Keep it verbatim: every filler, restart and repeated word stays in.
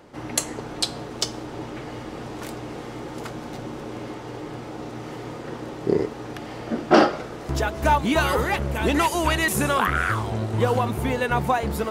Yo, you know who it is, you know? Yo, I'm feeling a vibes, you know?